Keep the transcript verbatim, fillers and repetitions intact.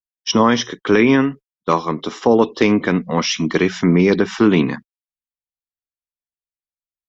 Sneinske klean doggen te folle tinken oan syn gereformearde ferline.